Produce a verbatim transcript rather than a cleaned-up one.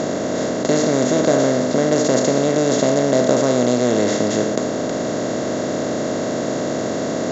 This mutual commitment is testimony to the strength and depth of our unique relationship.